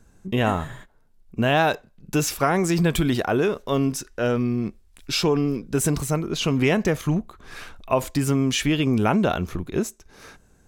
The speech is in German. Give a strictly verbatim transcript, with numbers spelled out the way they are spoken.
Ja, naja, das fragen sich natürlich alle und ähm, schon, das Interessante ist, schon während der Flug auf diesem schwierigen Landeanflug ist,